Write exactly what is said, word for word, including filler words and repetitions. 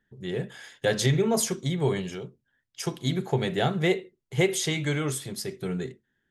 diye. Ya Cem Yılmaz çok iyi bir oyuncu. Çok iyi bir komedyen ve hep şeyi görüyoruz film sektöründe.